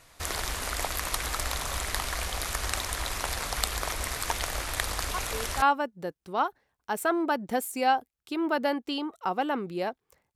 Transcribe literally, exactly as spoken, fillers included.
एतावत् दत्त्वा असम्बद्धस्य किंवदन्तीम् अवलम्ब्य